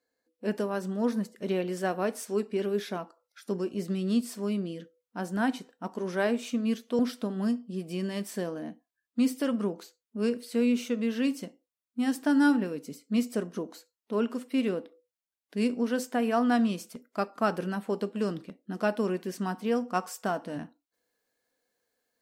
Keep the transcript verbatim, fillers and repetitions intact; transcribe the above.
Это возможность реализовать свой первый шаг, чтобы изменить свой мир, а значит, окружающий мир то, что мы единое целое. Мистер Брукс, вы все еще бежите? Не останавливайтесь, мистер Брукс, только вперед. Ты уже стоял на месте, как кадр на фотопленке, на который ты смотрел, как статуя.